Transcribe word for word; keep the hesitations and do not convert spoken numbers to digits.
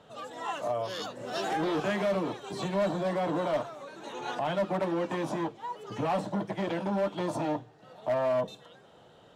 ఉదయ్ గారు శ్రీనివాస్ ఉదయ్ గారు కూడా ఆయన కూడా ఓటేసి గ్లాస్ గుర్తుకి రెండు ఓట్లు వేసి